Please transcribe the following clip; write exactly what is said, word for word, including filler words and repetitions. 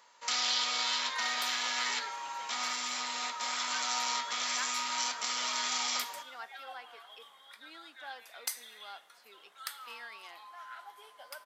You know, I feel like it, it really does open you up to experience